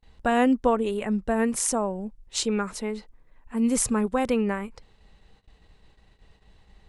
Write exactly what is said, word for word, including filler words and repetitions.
"Burned body and burnt soul," she muttered, "and this my wedding night."